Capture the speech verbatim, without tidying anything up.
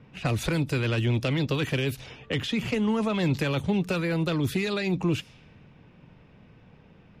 al frente del Ayuntamiento de Jerez, exige nuevamente a la Junta de Andalucía la inclusión